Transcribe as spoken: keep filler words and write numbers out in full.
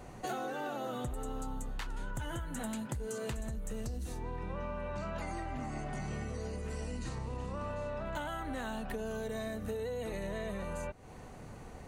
Oh, I'm not good at this. I'm not good at this.